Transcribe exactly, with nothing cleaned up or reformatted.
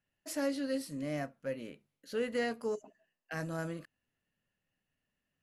最初ですね、やっぱり。それで、こう、あの、アメリカ